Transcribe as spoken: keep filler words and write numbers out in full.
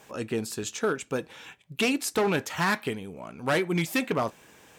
against his church, but gates don't attack anyone, right? When you think about